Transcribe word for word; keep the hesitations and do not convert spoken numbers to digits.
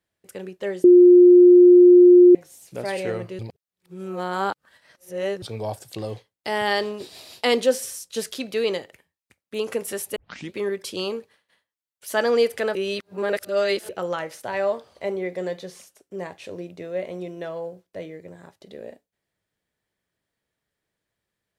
It's gonna be Thursday. Next That's Friday true. I'm gonna do uh, it's gonna go off the flow. And and just just keep doing it. Being consistent, keeping routine. Suddenly it's gonna be a lifestyle and you're gonna just naturally do it and you know that you're gonna have to do it.